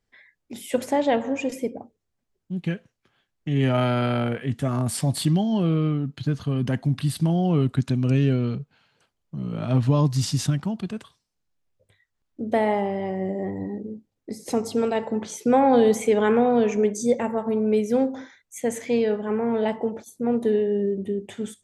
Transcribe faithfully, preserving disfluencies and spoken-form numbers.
Sur ça, j'avoue, je sais pas. Ok. Et euh, et t'as un sentiment euh, peut-être euh, d'accomplissement euh, que t'aimerais euh, euh, avoir d'ici cinq ans peut-être? Bah, le sentiment d'accomplissement, euh, c'est vraiment, euh, je me dis, avoir une maison, ça serait euh, vraiment l'accomplissement de, de tout ce